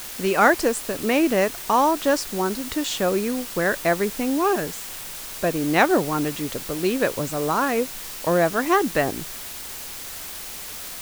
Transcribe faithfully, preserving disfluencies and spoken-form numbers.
The artist that made it all just wanted to show you where everything was, but he never wanted you to believe it was alive or ever had been.